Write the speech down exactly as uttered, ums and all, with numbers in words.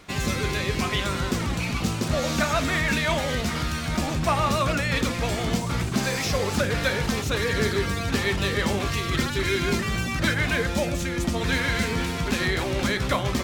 Ce n'est pas rien, mon caméléon, pour parler de fond, les choses étaient foncées, les néons qui le tuent, et les ponts suspendus, Léon et quand